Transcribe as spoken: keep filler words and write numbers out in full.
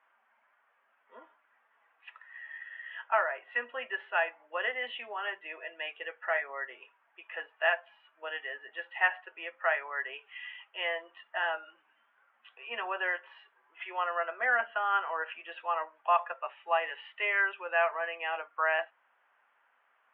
Hmm? Alright, simply decide what it is you want to do and make it a priority, because that's what it is. It just has to be a priority. And, um, you know, whether it's if you want to run a marathon or if you just want to walk up a flight of stairs without running out of breath,